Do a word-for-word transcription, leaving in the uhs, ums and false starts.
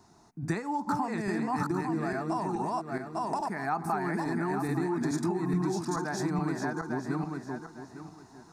They will come in and they'll be like, oh, oh, oh, okay, I'm fine. And then they will just totally destroy that image.